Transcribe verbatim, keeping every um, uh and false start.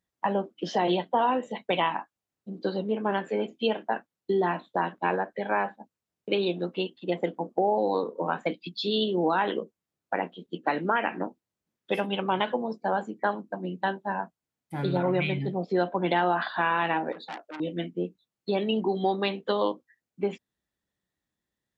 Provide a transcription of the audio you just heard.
A lo, o sea, ella estaba desesperada. Entonces mi hermana se despierta, la saca a la terraza, creyendo que quería hacer popó o, o hacer chichi o algo, para que se calmara, ¿no? Pero mi hermana, como estaba así tan, también cansada, tan ella obviamente bien. No se iba a poner a bajar, a ver, o sea, obviamente, y en ningún momento